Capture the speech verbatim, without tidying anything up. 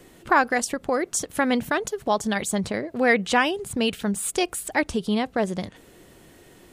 Progress report from in front of Walton Art Center, where giants made from sticks are taking up residence.